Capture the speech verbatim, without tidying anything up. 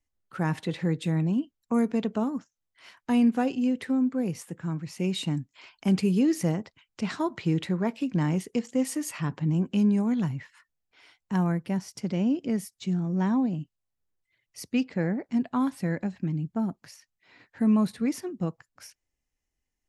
crafted her journey, or a bit of both? I invite you to embrace the conversation and to use it to help you to recognize if this is happening in your life. Our guest today is Jill Lowy, speaker and author of many books. Her most recent books